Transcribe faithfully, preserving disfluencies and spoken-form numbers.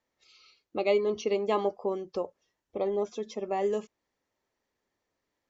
magari non ci rendiamo conto, però il nostro cervello